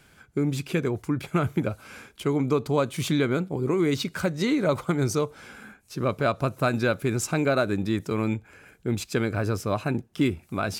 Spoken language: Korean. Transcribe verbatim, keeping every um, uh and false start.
음식해야 되고 불편합니다. 조금 더 도와주시려면 오늘은 외식하지? 라고 하면서 집 앞에 아파트 단지 앞에 있는 상가라든지 또는 음식점에 가셔서 한 끼 맛있게